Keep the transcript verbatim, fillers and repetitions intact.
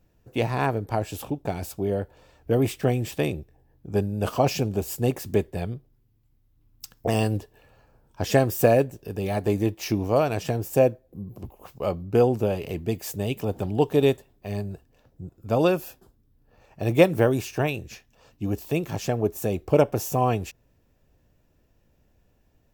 You have in Parshas Chukas, where very strange thing, the Nechoshim, the snakes bit them, and Hashem said they had, they did tshuva, and Hashem said, uh, build a, a big snake, let them look at it, and they'll live. And again, very strange. You would think Hashem would say, put up a sign